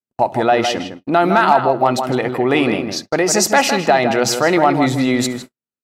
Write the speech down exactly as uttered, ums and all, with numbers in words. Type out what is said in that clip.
population, no matter what one's political leanings. But it's especially dangerous for anyone whose views